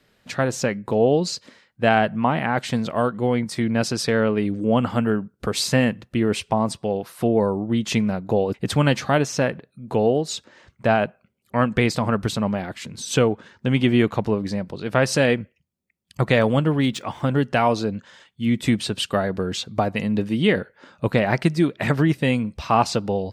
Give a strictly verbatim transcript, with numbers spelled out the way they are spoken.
try to set goals that my actions aren't going to necessarily one hundred percent be responsible for reaching that goal. It's when I try to set goals that aren't based one hundred percent on my actions. So let me give you a couple of examples. If I say, okay, I want to reach one hundred thousand YouTube subscribers by the end of the year. Okay, I could do everything possible